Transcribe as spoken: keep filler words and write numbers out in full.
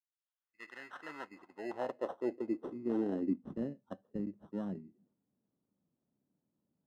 Do grandslamových dvouher postoupily tří Jolie Lidce a Chase Wright.